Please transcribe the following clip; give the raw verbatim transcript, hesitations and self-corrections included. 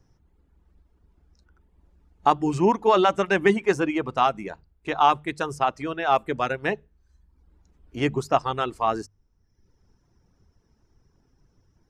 اب حضور کو اللہ تعالیٰ نے وحی کے ذریعے بتا دیا کہ آپ کے چند ساتھیوں نے آپ کے بارے میں یہ گستاخانہ الفاظ،